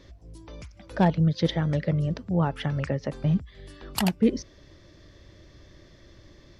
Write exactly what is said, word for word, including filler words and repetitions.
काली मिर्च शामिल करनी है तो वो आप शामिल कर सकते हैं। और फिर